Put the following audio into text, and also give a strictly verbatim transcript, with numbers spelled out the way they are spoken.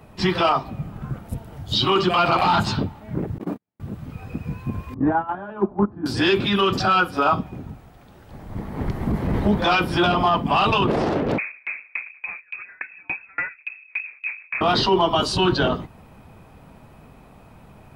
tika zvinoti bata-bata nyaya yokuti zeki inotadza kugadzira mabaloti vashoma masoja